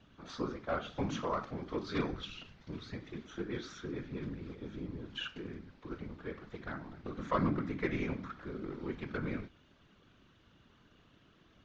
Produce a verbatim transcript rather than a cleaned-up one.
pessoas em casa, fomos falar com todos eles, no sentido de saber se havia, havia miúdos que poderiam querer praticar. Não é? De outra forma, praticariam, porque o equipamento